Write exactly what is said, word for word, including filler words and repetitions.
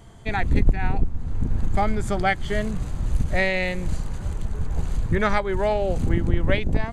And I picked out from the selection, and you know how we roll, we, we rate them.